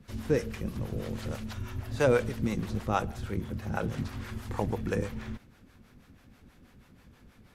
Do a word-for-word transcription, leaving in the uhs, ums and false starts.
thick in the water. So it means about three battalions, probably